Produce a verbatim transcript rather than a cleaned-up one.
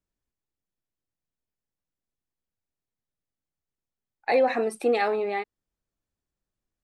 ايوه حمستيني قوي يعني.